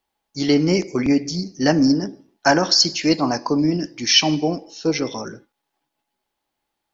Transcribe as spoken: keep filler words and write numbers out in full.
Il est né au lieu-dit La Mine, alors situé dans la commune du Chambon-Feugerolles.